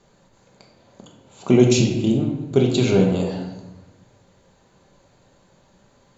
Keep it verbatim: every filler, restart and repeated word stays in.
включи фильм притяжение